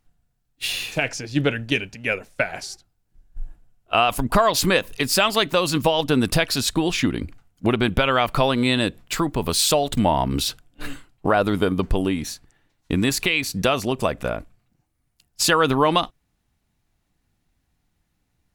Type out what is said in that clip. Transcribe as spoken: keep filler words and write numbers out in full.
Texas, you better get it together fast. Uh, from Carl Smith, it sounds like those involved in the Texas school shooting would have been better off calling in a troop of assault moms rather than the police. In this case, it does look like that. Sarah the Roma.